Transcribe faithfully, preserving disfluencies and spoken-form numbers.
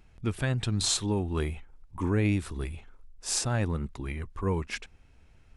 The phantom slowly, gravely, silently approached.